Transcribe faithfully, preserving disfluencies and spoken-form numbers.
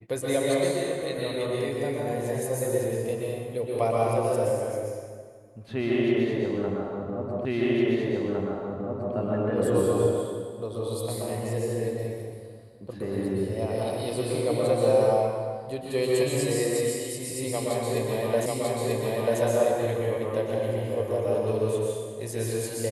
Pues digamos que en Oriente también hay estas series que tiene leopardos, las Sí, sí, sí, una, sí, sí, sí, una, totalmente de los acuerdo. osos, los osos también hay series de, porque pues, Sí, y, y eso que digamos allá, yo, yo he hecho no sé si, si, si digamos en el tema de las, digamos en el tema de las aves, por ejemplo, ahorita que me acordaba de los osos, es eso,